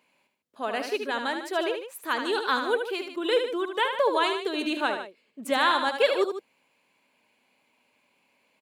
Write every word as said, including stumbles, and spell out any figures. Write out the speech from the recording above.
ফরাসি গ্রামাঞ্চলে স্থানীয় আঙুর ক্ষেতগুলোয় দুর্দান্ত ওয়াইন তৈরি হয়, যা আমাকে